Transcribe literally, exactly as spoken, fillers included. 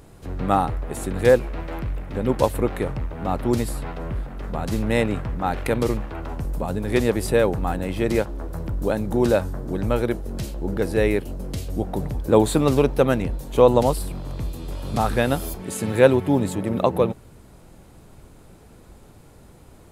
مع السنغال، جنوب افريقيا مع تونس، بعدين مالي مع الكاميرون، بعدين غينيا بيساو مع نيجيريا، وانجولا والمغرب والجزائر والكونغو. لو وصلنا لدور الثمانيه ان شاء الله مصر مع غانا، السنغال وتونس، ودي من اقوى